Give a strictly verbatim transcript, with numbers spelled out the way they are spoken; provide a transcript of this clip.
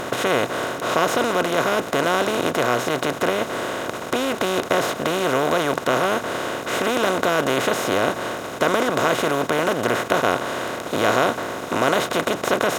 हासन्वर्यः तेनाली इति हास्यचित्रे P T S D रोगयुक्तः श्रीलङ्कादेशस्य तमिळ्भाषिरूपेण दृष्टः, यः मनश्चिकित्सकस्य